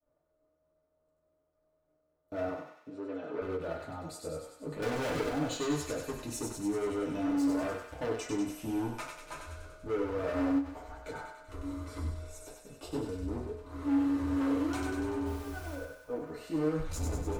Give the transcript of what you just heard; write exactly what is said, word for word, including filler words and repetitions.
Uh, he's looking at weather dot com stuff. Okay, yeah, Anna Shea's got fifty-six viewers right now, so our paltry few will, uh, oh my god, I can't even move it. Over here, the